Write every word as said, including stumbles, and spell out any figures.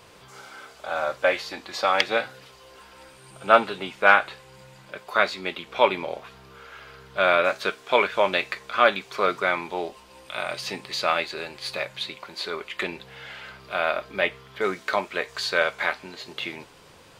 uh, bass synthesizer, and underneath that a Quasi-MIDI polymorph. Uh, that's a polyphonic, highly programmable uh, synthesizer and step sequencer which can uh, make very complex uh, patterns and tune